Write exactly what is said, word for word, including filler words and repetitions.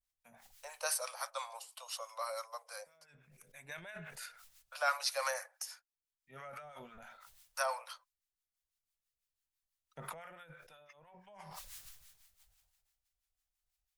انت اسأل لحد ما توصل لها، يلا ابدأ انت. طيب جماد. لا مش جماد. يبقى دولة. دولة. في قارة أوروبا.